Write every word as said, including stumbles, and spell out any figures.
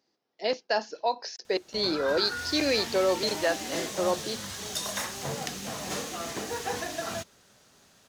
Estas ok specioj, kiuj troviĝas en tropikoj.